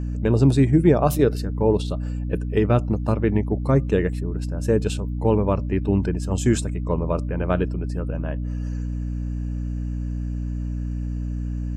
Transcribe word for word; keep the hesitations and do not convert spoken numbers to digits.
Meillä on semmoisia hyviä asioita siellä koulussa, että ei välttämättä tarvitse niinku kaikkea keksiä uudestaan. Ja se, että jos on kolme varttia tunti, niin se on syystäkin kolme varttia ne välitunnit sieltä ja näin.